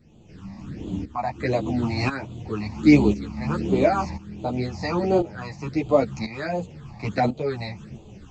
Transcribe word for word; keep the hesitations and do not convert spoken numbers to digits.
para que la comunidad, colectivos y empresas privadas también se unan a este tipo de actividades que tanto benefician.